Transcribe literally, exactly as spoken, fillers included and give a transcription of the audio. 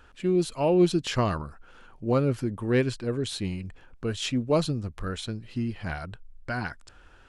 She was always a charmer, one of the greatest ever seen, but she wasn't the person he had backed.